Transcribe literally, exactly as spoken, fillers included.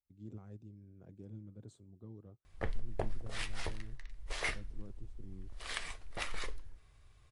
جيل عادي من أجيال المدارس المجاورة، يعني الجيل بتاعنا يعني لغاية دلوقتي في